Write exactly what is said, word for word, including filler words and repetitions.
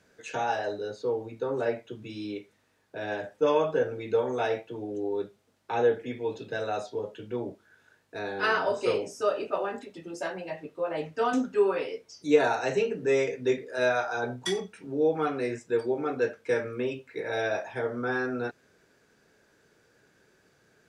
child, so we don't like to be uh, thought, and we don't like to other people to tell us what to do. Um, ah, okay. So, so if I wanted to do something, I would go like, "Don't do it." Yeah, I think the the uh, a good woman is the woman that can make uh, her man